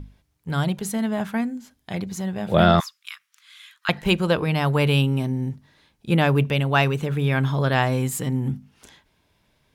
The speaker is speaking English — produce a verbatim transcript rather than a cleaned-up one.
ninety percent of our friends, eighty percent of our friends. Wow. Yeah. Like people that were in our wedding and, you know, we'd been away with every year on holidays and